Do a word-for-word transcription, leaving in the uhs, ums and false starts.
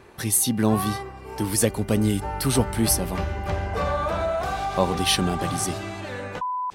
Précible envie de vous accompagner toujours plus avant, hors des chemins balisés.